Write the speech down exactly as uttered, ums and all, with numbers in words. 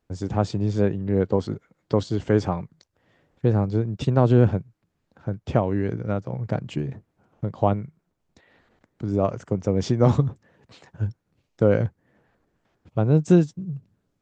但是他星期四的音乐都是都是非常非常，就是你听到就是很很跳跃的那种感觉，很欢，不知道怎么形容。对，反正这